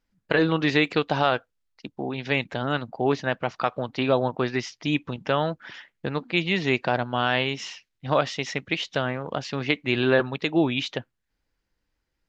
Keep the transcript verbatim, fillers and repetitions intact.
Pra ele não dizer que eu tava, tipo, inventando coisa, né, pra ficar contigo, alguma coisa desse tipo. Então, eu não quis dizer, cara, mas eu achei sempre estranho, assim, o jeito dele. Ele é muito egoísta.